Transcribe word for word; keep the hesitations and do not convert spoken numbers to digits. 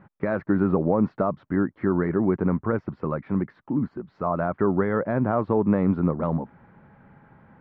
Gaskers is a one-stop spirit curator with an impressive selection of exclusive, sought-after, rare, and household names in the realm of